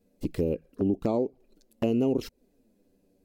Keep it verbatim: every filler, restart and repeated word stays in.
local a não responder